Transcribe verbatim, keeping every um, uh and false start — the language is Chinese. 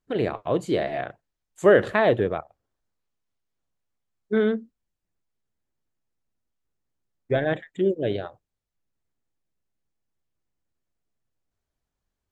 不了解呀。伏尔泰对吧？嗯，原来是这样。